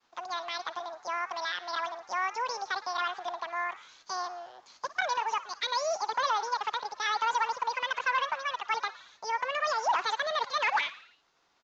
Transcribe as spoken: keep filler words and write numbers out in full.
camminare al mare, tanto il mio, come la, me la voglio anch'io, Giuri mi sa che grabare sul Clemente Amor, ehm, e poi me lo uso, Anaí, e después de la línea que fue tan criticada y todo, llegó a México y me dijo, manda, por favor, ven conmigo a Metropolitan, y yo, ¿cómo no voy a ir? O sea, yo también me vestí de novia.